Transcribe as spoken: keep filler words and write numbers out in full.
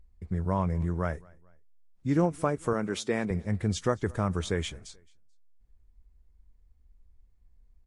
Make me wrong and you right. You don't fight for understanding and constructive conversations.